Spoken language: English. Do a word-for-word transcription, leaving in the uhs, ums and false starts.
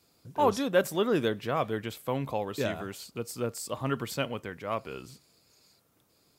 Oh, was... dude, that's literally their job. They're just phone call receivers. Yeah. That's that's one hundred percent what their job is.